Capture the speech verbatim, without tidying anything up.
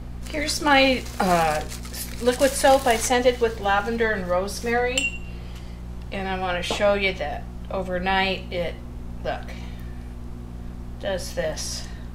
Here's my uh, liquid soap. I scented with lavender and rosemary. And I want to show you that overnight it, look, does this.